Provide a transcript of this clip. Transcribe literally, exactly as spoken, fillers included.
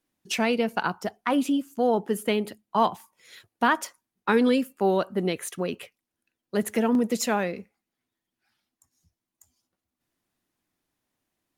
Trader for up to eighty-four percent off, but only for the next week. Let's get on with the show.